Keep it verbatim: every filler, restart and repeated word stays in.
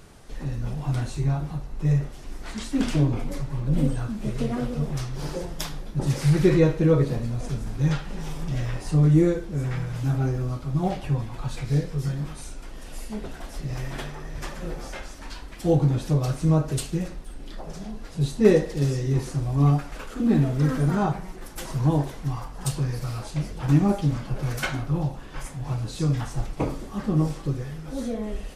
のお話があって、そして今日のところになっているかと思います。続けてやってるわけじゃありませんので、えー、そういう流れの中の今日の箇所でございます。えー、多くの人が集まってきて、そして、えー、イエス様は船の上からその、まあ、例え話、種まきの例えなどをお話をなさった後のことであります。